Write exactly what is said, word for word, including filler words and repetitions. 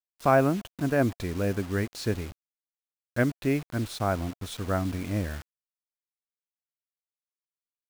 Silent and empty lay the great city, empty and silent the surrounding air.